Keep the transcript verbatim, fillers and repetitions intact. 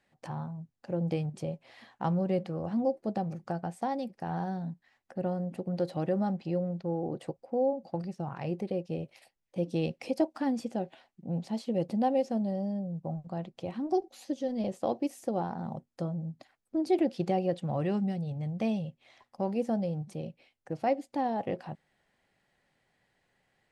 다. 그런데 인제 아무래도 한국보다 물가가 싸니까 그런 조금 더 저렴한 비용도 좋고 거기서 아이들에게 되게 쾌적한 시설 음 사실 베트남에서는 뭔가 이렇게 한국 수준의 서비스와 어떤 품질을 기대하기가 좀 어려운 면이 있는데 거기서는 인제 그 파이브 스타를 가